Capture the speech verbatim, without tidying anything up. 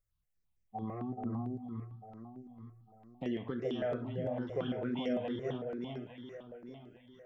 อ๋อแต่อยู่คนเดียวกลัวอยู่คนเดียวอะไรอย่างเงี้ย